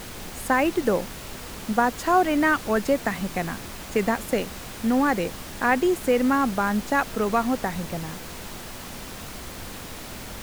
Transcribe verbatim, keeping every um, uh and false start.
ᱥᱟᱭᱤᱴ ᱫᱚ ᱵᱟᱪᱷᱟᱣ ᱨᱮᱱᱟᱜ ᱚᱡᱮ ᱛᱟᱦᱮᱸ ᱠᱟᱱᱟ ᱪᱮᱫᱟᱜ ᱥᱮ ᱱᱚᱣᱟ ᱨᱮ ᱟᱹᱰᱤ ᱥᱮᱨᱢᱟ ᱵᱟᱧᱪᱟᱜ ᱯᱨᱚᱵᱟᱦᱚ ᱛᱟᱦᱮᱸ ᱠᱟᱱᱟ ᱾